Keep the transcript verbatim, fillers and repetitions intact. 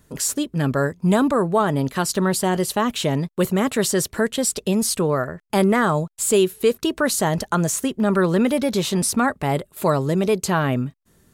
Sleep Number, number one in customer satisfaction with mattresses purchased in-store. And now, save fifty percent on the Sleep Number limited edition smart bed for a limited time.